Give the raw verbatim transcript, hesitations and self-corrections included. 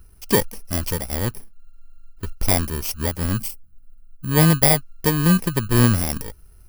Stop, answered Alec, with ponderous reverence. Then about the length of the broom handle.